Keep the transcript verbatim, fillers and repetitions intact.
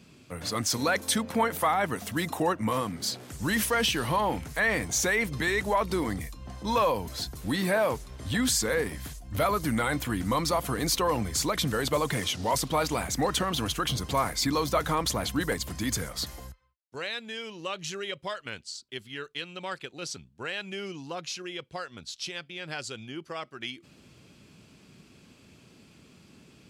On select two point five or three quart mums. Refresh your home and save big while doing it. Lowe's, we help, you save. Valid through nine three. Mums offer in-store only. Selection varies by location. While supplies last. More terms and restrictions apply. See Lowe's.com slash rebates for details. Brand new luxury apartments. If you're in the market, listen. Brand new luxury apartments. Champion has a new property